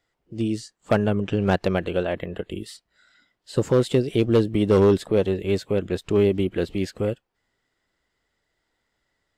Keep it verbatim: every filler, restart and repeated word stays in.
these fundamental mathematical identities. So first is a plus b the whole square is a square plus two a b plus b square.